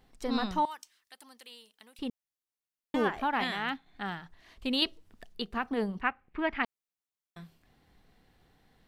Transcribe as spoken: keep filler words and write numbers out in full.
จะมาโทษรัฐมนตรีอนุทินถูกเท่าไหร่นะอ่าทีนี้อีกพรรคหนึ่งพรรคเพื่อไทย